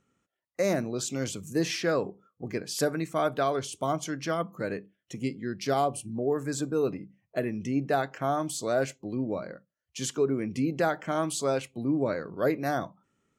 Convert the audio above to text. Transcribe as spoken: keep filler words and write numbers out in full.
And listeners of this show will get a seventy-five dollars sponsored job credit to get your jobs more visibility at Indeed.com slash Blue Wire. Just go to Indeed.com slash Blue Wire right now